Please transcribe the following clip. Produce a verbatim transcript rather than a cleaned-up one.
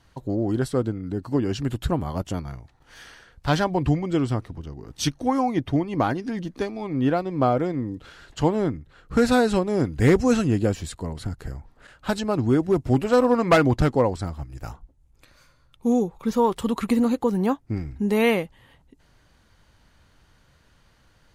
하고 이랬어야 됐는데 그걸 열심히 또 틀어 막았잖아요. 다시 한번 돈 문제로 생각해 보자고요. 직고용이 돈이 많이 들기 때문이라는 말은 저는 회사에서는 내부에선 얘기할 수 있을 거라고 생각해요. 하지만 외부의 보도자료로는 말 못할 거라고 생각합니다. 오, 그래서 저도 그렇게 생각했거든요. 음. 근데